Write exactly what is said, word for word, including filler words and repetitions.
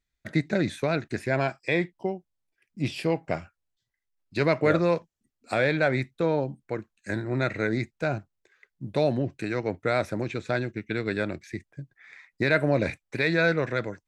artista visual que se llama Eiko Ishoka. Yo me acuerdo yeah. haberla visto por, en una revista Domus que yo compraba hace muchos años, que creo que ya no existen, y era como la estrella de los reportajes.